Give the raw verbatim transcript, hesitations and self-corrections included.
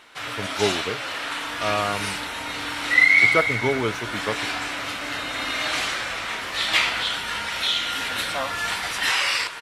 към голове. А, очаквам голове, защото и двата.